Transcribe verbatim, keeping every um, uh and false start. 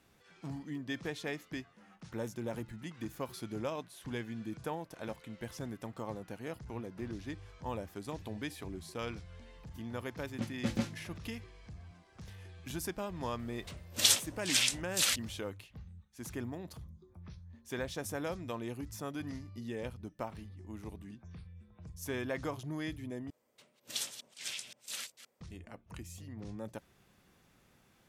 Ou une dépêche A F P. Place de la République, des forces de l'ordre soulèvent une des tentes alors qu'une personne est encore à l'intérieur pour la déloger en la faisant tomber sur le sol. Il n'aurait pas été choqué ? Je sais pas moi, mais c'est pas les images qui me choquent, c'est ce qu'elles montrent. C'est la chasse à l'homme dans les rues de Saint-Denis, hier, de Paris, aujourd'hui. C'est la gorge nouée d'une amie... Et apprécie mon inter...